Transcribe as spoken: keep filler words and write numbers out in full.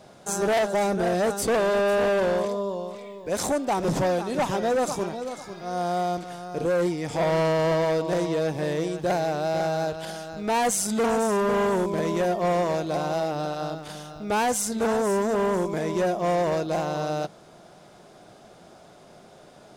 رقم تو بخون دم پایانی رو همه بخونم. ریحانه حیدر مظلومه عالم، مظلومه عالم.